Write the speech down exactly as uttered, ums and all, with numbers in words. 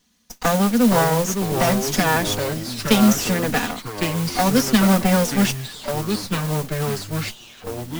All over the walls, beds trashed, things strewn about. All the snowmobiles were all the snowmobiles were